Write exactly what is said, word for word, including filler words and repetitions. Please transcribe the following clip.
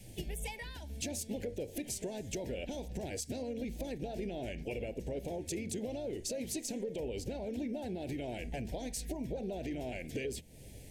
fifty percent off! Just look at the Fitstride Jogger. Half price, now only five ninety-nine. What about the Profile T two ten? Save six hundred dollars, now only nine ninety-nine. And bikes from one ninety-nine. There's